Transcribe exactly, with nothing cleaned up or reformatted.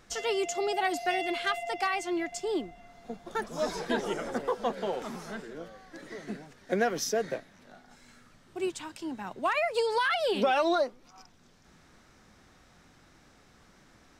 Yesterday you told me that I was better than half the guys on your team. What? I never said that. What are you talking about? Why are you lying? Well,